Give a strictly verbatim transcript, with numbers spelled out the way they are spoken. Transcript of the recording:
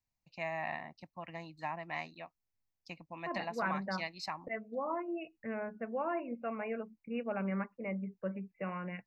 che, che può organizzare meglio, chi è che può mettere Vabbè, la sua macchina, guarda, diciamo. se vuoi, eh, se vuoi, insomma, io lo scrivo, la mia macchina è a disposizione.